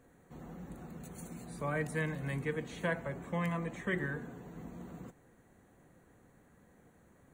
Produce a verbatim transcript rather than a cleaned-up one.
Slides in, and then give a check by pulling on the trigger